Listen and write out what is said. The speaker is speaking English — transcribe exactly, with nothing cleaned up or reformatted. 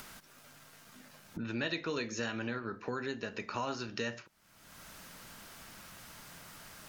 The medical examiner reported that the cause of death